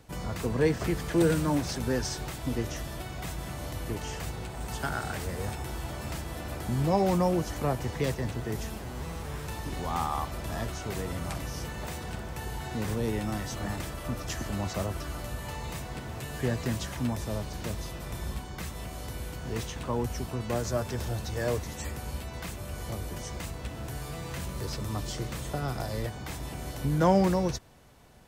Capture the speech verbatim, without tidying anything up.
Dacă vrei fifth wheel nou să vezi. Deci, deci, aia, aia. Nou, nou, frate, fii atent, deci. Wow, that's very nice. It's very nice, man. Uite ce frumos arată. Fii atent ce frumos arată, frate. Deci, cauciucuri bazate, frate, ia uite ce. Uite ce. Trebuie să mă ce, aia. Nou, nou.